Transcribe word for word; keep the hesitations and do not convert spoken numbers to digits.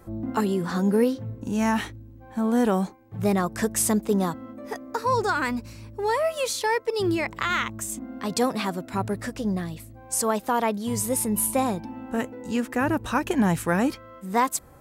Are you hungry? Yeah, a little. Then I'll cook something up. H- hold on. Why are you sharpening your axe? I don't have a proper cooking knife, so I thought I'd use this instead. But you've got a pocket knife, right? That's